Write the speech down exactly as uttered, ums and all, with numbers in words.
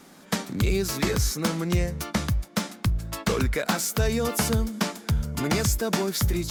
неизвестно мне. Только остается мне с тобой встречаться.